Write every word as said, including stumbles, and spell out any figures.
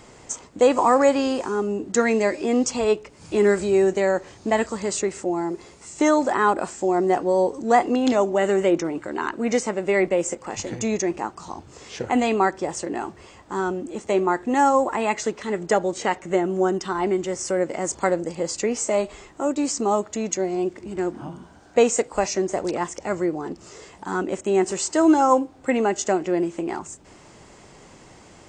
They've already, um, during their intake interview, their medical history form, filled out a form that will let me know whether they drink or not. We just have a very basic question. Okay. Do you drink alcohol? Sure. And they mark yes or no. Um, if they mark no, I actually kind of double check them one time and just sort of as part of the history say, oh, do you smoke? Do you drink? You know, oh. basic questions that we ask everyone. Um, if the answer's still no, pretty much don't do anything else.